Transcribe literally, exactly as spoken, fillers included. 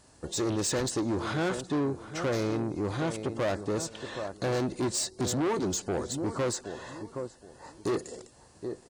in the sense that you have to train, you have to practice, and it's it's more than sports, because it,